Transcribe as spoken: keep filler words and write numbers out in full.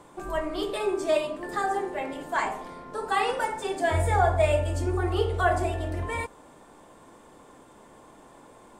For neat and JEE two thousand twenty five. तो कई बच्चे जो ऐसे होते हैं कि जिनको नीट और जेईई की प्रिपरेशन